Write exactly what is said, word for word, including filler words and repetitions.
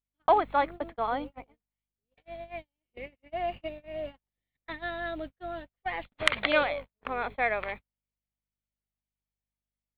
Oh, it's like what's going right now. Yeah, I'm gonna crash the You know what? Hold on, I'll start over.